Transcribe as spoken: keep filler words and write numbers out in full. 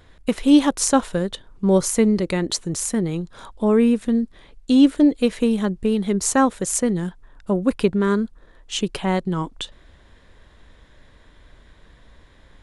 If he had suffered, more sinned against than sinning, or even, even if he had been himself a sinner, a wicked man, she cared not.